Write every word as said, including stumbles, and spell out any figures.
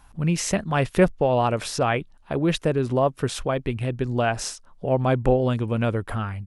When he sent my fifth ball out of sight, I wished that his love for swiping had been less, or my bowling of another kind.